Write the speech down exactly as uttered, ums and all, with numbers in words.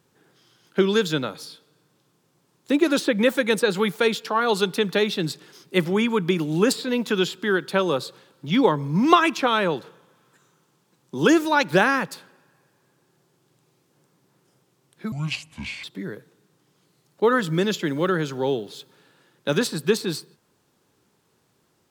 who lives in us. Think of the significance as we face trials and temptations if we would be listening to the Spirit tell us, you are my child. Live like that. Who is the Spirit? What are his ministry and what are his roles? Now this is, this is